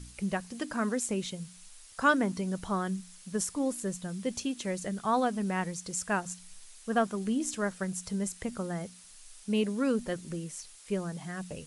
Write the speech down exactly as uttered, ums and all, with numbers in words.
conducted the conversation, commenting upon the school system, the teachers, and all other matters discussed, without the least reference to Miss Picolet, made Ruth, at least, feel unhappy.